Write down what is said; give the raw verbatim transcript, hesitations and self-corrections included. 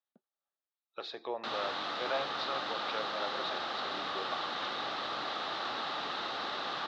La seconda differenza concerne la presenza di due magi.